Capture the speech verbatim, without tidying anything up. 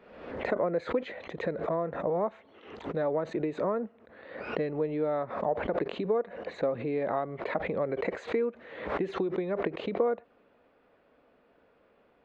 tap on the switch to turn it on or off. Now once it is on, then when you uh, open up the keyboard, so here I'm tapping on the text field, this will bring up the keyboard.